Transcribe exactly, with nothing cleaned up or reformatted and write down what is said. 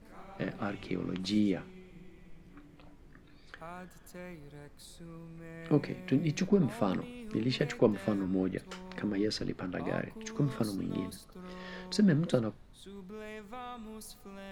eh, arkeologia. Okay, nichukue mfano. Nilishachukua mfano moja kama Yesu alipanda gari. Chukua mfano mwingine. Tuseme mtu ana